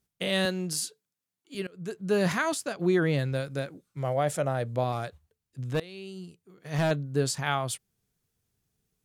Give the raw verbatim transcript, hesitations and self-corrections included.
And, you know, the, the house that we're in, the, that my wife and I bought, they had this house